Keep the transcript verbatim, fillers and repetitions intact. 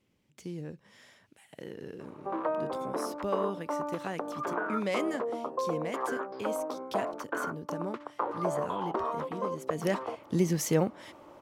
Euh, euh, de transport, et cetera, activités humaines qui émettent, et ce qui capte, c'est notamment les arbres, les prairies, les espaces verts, les océans.